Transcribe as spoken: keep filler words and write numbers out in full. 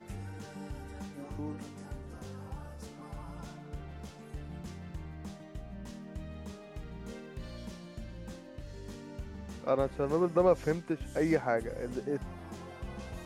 انا عشان الراجل ده ما فهمتش اي حاجه.